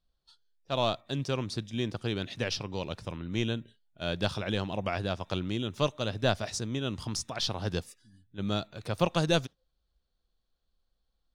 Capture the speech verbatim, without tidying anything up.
ترى انتر مسجلين تقريبا إحدى عشر جول اكثر من ميلان، داخل عليهم اربع اهداف اقل ميلان، فرق الاهداف احسن ميلان ب خمسة عشر هدف. لما كفرق اهداف